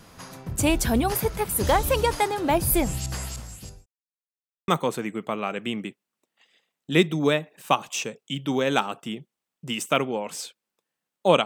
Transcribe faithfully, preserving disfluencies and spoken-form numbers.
제 전용 세탁소가 생겼다는 말씀. Una cosa di cui parlare, bimbi. Le due facce, i due lati di Star Wars. Ora,